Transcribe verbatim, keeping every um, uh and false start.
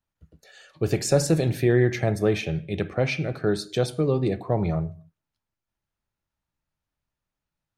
With excessive inferior translation, a depression occurs just below the acromion.